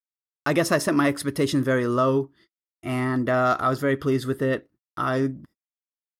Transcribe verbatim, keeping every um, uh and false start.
I guess I set my expectations very low, and uh, I was very pleased with it. I